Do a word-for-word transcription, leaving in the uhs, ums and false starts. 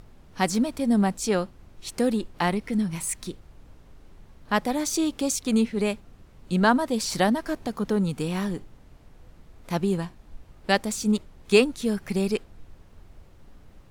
初めての街を一人歩くのが好き。新しい景色に触れ、今まで知らなかったことに出会う。旅は私に元気をくれる。